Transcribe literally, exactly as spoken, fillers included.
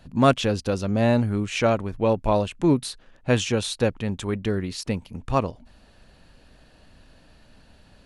much as does a man who, shod with well-polished boots, has just stepped into a dirty, stinking puddle.